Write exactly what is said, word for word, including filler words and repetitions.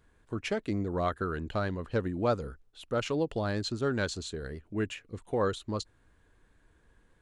For checking the rocker in time of heavy weather, special appliances are necessary, which, of course, must